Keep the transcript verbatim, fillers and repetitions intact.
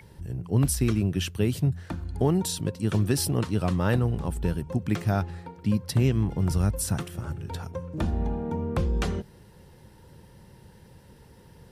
In unzähligen Gesprächen und mit ihrem Wissen und ihrer Meinung auf der Republika die Themen unserer Zeit verhandelt haben.